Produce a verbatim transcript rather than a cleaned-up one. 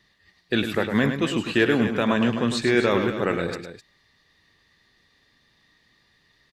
El fragmento sugiere un tamaño considerable para la especie.